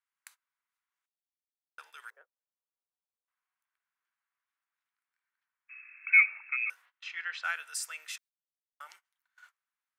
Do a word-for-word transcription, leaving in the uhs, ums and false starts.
Shooter side of the slingshot.